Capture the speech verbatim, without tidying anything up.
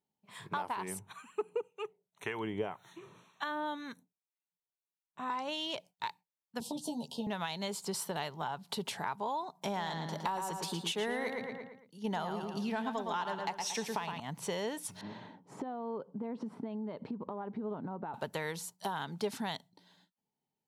I'll pass. Okay, what do you got? Um, I, I the first thing that came to mind is just that I love to travel, and, and as, as a teacher, teacher you know, you, know, you don't have, have a lot, lot of extra, extra finances. Mm-hmm. So there's this thing that people, a lot of people don't know about, but there's um, different